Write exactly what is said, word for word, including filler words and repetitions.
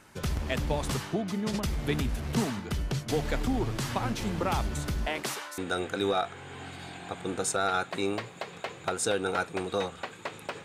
Et post pugnum venit tung, vocatur punching bravus ex tendang kaliwa papunta sa ating pulsar ng ating motor.